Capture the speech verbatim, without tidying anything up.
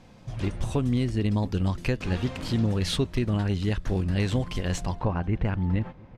Les premiers éléments de l'enquête, la victime aurait sauté dans la rivière pour une raison qui reste encore à déterminer.